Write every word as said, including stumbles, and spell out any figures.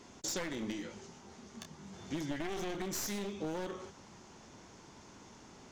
outside India. These videos have been seen over